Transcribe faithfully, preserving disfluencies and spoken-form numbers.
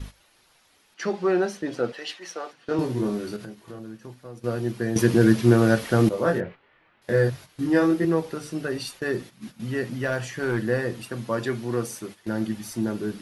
çok böyle nasıl diyeyim sana, teşbih sanatı falan uygulanıyor zaten Kur'an'da ve çok fazla hani benzetme, betimlemeler falan da var ya. E, dünyanın bir noktasında işte ye- yer şöyle, işte baca burası falan gibisinden böyle